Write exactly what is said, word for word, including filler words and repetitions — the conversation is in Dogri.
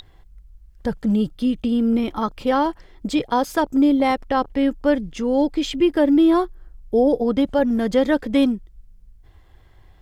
तकनीकी टीम ने आखेआ जे अस अपने लैपटापें उप्पर जो किश बी करने आं, ओह् ओह्दे पर नजर रखदे न।